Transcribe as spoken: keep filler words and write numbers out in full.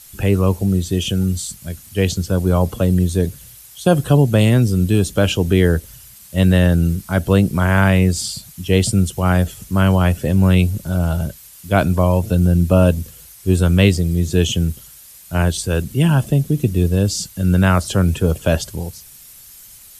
pay local musicians. Like Jason said, we all play music. Just have a couple bands and do a special beer. And then I blinked my eyes. Jason's wife, my wife, Emily, uh, got involved. And then Bud, who's an amazing musician, I uh, said, yeah, I think we could do this. And then now it's turned into a festival.